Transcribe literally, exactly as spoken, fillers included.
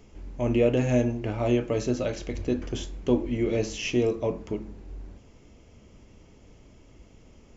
on the other hand the higher prices are expected to stoke U S shale output